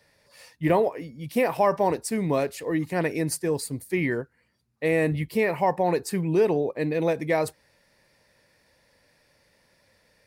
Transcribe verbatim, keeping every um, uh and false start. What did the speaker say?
you don't, you can't harp on it too much, or you kind of instill some fear, and you can't harp on it too little and, and let the guys